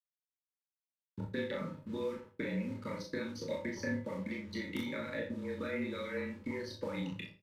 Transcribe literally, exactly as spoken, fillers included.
The tugboat Penn Customs Office and Public Jetty are at nearby Laurentius Point.